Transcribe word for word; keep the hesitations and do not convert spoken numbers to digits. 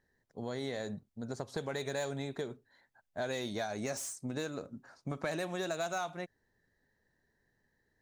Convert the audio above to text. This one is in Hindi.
वही है, मतलब सबसे बड़े ग्रह उन्हीं के। अरे यार, यस, मुझे मैं पहले मुझे लगा था आपने